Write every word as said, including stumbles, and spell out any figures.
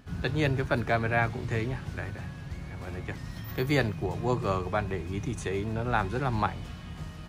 Tất nhiên cái phần camera cũng thế nhá. Đây đây, các bạn thấy chưa? Cái viền của Google các bạn để ý thì sẽ nó làm rất là mạnh.